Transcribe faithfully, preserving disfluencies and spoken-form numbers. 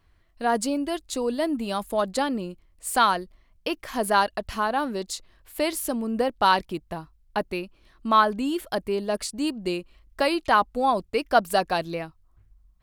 ਰਾਜੇਂਦਰ ਚੋਲਨ ਦੀਆਂ ਫੌਜਾਂ ਨੇ ਸਾਲ ਇੱਕ ਹਜ਼ਾਰ ਅਠਾਰਾਂ ਵਿੱਚ ਫਿਰ ਸਮੁੰਦਰ ਪਾਰ ਕੀਤਾ ਅਤੇ ਮਾਲਦੀਵ ਅਤੇ ਲਕਸ਼ਦੀਪ ਦੇ ਕਈ ਟਾਪੂਆਂ ਉੱਤੇ ਕਬਜ਼ਾ ਕਰ ਲਿਆ।